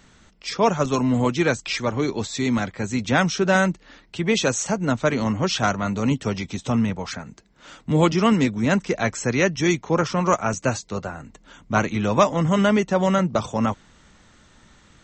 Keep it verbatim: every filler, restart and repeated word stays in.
چهار هزار مهاجر از کشورهای آسیای مرکزی جمع شدند که بیش از صد نفر آنها شهروندانی تاجیکستان می باشند. مهاجران میگویند که اکثریت جای کارشان را از دست دادند. بر علاوه آنها نمی توانند به خانه